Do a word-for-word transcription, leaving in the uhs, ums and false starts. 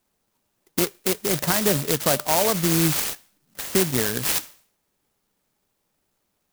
it, it, it kind of, it's like all of these figures